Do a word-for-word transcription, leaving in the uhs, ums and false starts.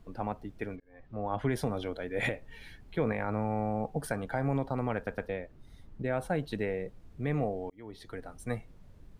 溜まっていってるんでね、もう溢れそうな状態で、今日ね、あのー、奥さんに買い物頼まれてて、で、朝一でメモを用意してくれたんですね。